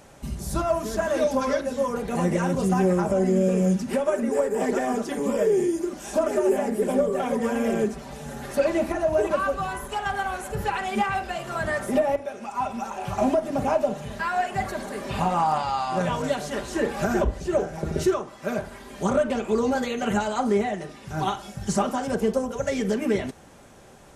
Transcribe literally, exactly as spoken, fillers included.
soo shalay tobanka gool gabadhi anigu saaka xafadii gabadhi way tagaajin way korkaas soo inay kala waliga iska ladana iska fiican ilaahay bay ka wanaagsan ilaahay ummadii ma ka hadal aa iga jabtay ha yaa yaa shir shir shiro shiro warragal culumada ee dharkaaga adli heelan sababta adiga teeto gabadha iyo dabiiba